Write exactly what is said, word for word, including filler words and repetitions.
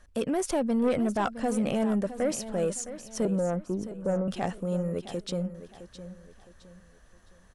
"It must have been written about Cousin Anne in the first place," said Nancy, joining Kathleen in the kitchen.